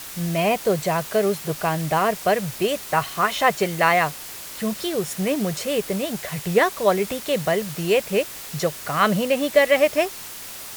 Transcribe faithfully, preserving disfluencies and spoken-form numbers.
मैं तो जाकर उस दुकानदार पर बेतहाशा चिल्लाया, क्योंकि उसने मुझे इतने घटिया क्वालिटी के बल्ब दिए थे जो काम ही नहीं कर रहे थे।